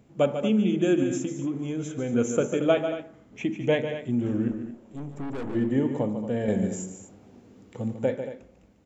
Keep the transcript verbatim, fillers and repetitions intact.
But team leader received good news when the satellite chipped back into, into the radio contents. Contact.